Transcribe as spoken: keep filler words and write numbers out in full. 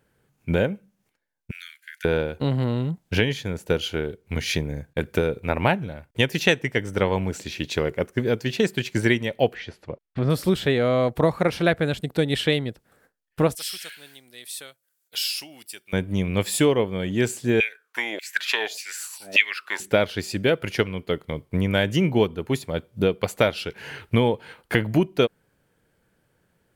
Да? Ну, когда Мгм. женщина старше мужчины, это нормально? Не отвечай ты как здравомыслящий человек, от- отвечай с точки зрения общества. Ну, слушай, э, Прохора Шаляпина ж никто не шеймит. Просто шутят над ним, да и все. Шутят над ним, но все равно, если ты встречаешься с девушкой старше себя, причем, ну так, ну, не на один год, допустим, а да, постарше, но как будто